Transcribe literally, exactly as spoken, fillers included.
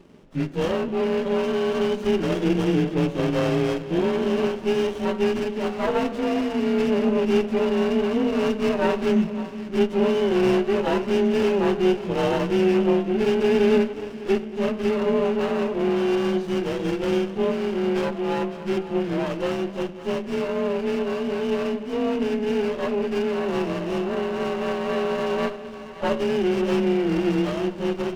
اتبعوا ما أنزل إليكم من ربكم ولا تتبعوا من دونه أولياء قليلا ما تذكرون